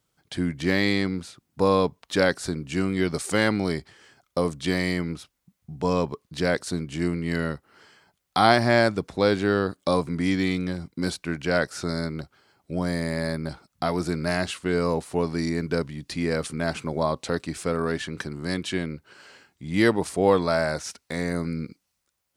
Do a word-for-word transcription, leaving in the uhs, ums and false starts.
to James Bub Jackson Junior, the family of James Bub Jackson Junior I had the pleasure of meeting Mister Jackson when I was in Nashville for the N W T F National Wild Turkey Federation Convention year before last, and